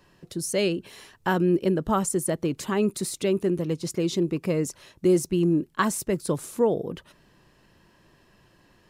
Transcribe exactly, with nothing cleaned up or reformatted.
to say um, in the past is that they're trying to strengthen the legislation because there's been aspects of fraud.